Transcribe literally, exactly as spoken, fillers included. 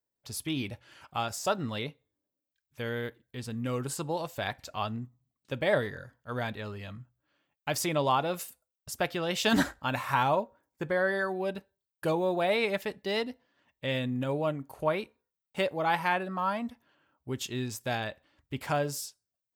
to speed, uh, suddenly there is a noticeable effect on the barrier around Ilium. I've seen a lot of speculation on how the barrier would go away if it did, and no one quite hit what I had in mind, which is that because